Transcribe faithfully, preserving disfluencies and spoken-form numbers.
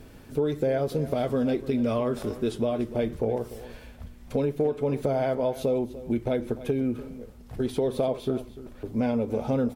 three thousand five hundred eighteen dollars that this body paid for. twenty-four twenty-five also we paid for two resource officers, amount of one hundred